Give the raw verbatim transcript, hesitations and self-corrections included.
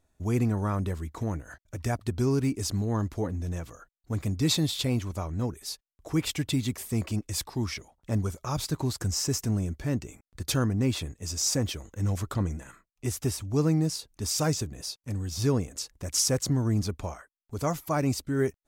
waiting around every corner, adaptability is more important than ever. When conditions change without notice, quick strategic thinking is crucial. And with obstacles consistently impending, determination is essential in overcoming them. It's this willingness, decisiveness, and resilience that sets Marines apart. With our fighting spirit,